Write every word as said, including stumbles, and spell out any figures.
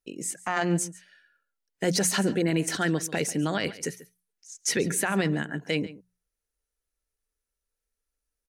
And there just hasn't been any time or space in life to, to examine that and think,